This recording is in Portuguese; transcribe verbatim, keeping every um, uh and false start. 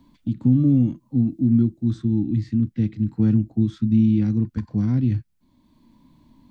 E como o, o meu curso, o ensino técnico, era um curso de agropecuária,